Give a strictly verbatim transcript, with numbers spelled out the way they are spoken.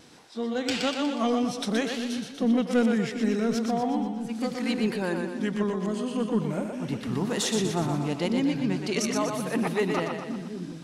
Så legger jeg til en strekt om et veldig skileskam. Sie kan kriegen können. Die Pullover ist so gut, ne? Oh, die Pullover ist schön warm. Ja, den nehme ich mit. Die ist laut für den Winter.